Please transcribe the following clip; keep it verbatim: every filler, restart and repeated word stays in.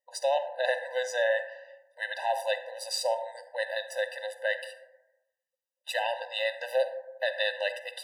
most on was uh, we would have like there was a song that went into kind of big jam at the end of it, and then like it